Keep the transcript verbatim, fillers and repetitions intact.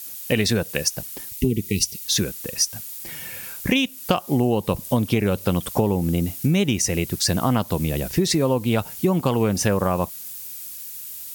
eli syötteestä, podcast-syötteestä. Riitta Luoto on kirjoittanut kolumnin Mediselityksen anatomia ja fysiologia, jonka luen seuraava